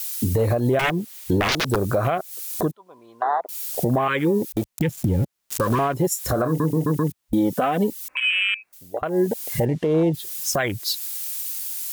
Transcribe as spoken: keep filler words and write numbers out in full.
देहल्यां लालदुर्गः कुतुबमीनार हुमायूं इत्यस्य समाधिस्थलम् एतानि world heritage sites